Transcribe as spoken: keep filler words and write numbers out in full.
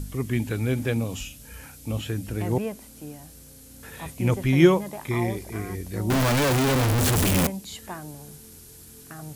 el propio intendente nos, nos entregó y nos pidió que eh, de alguna manera diéramos nuestra opinión.